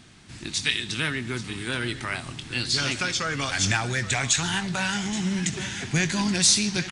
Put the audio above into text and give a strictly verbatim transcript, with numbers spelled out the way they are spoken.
It's, it's very good to be very proud. Yes, yeah, thanks very much. And now we're Deutschland bound. We're going to see the